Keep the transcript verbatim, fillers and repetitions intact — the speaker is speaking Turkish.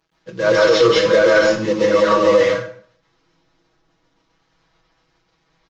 Ders çalışmaya, ders dinlemeye, anlamaya.